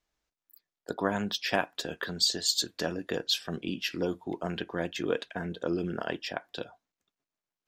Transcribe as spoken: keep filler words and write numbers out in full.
The Grand Chapter consists of delegates from each local undergraduate and alumni chapter.